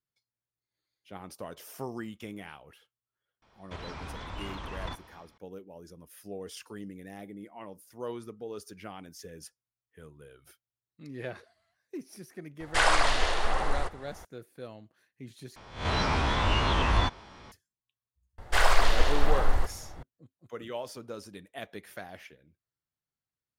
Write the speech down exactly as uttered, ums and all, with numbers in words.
John starts freaking out. Arnold opens up the gate, grabs the cop's bullet while he's on the floor screaming in agony. Arnold throws the bullets to John and says, he'll live. Yeah. He's just going to give her throughout the rest of the film. He's just... It never works. But he also does it in epic fashion.